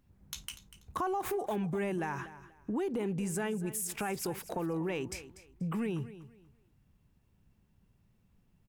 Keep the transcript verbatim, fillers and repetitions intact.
Colorful umbrella wey dem design with stripes of color red, green,